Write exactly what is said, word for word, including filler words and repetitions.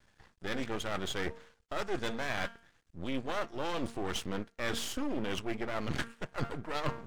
Then he goes on to say, other than that, we want law enforcement as soon as we get on the, on the ground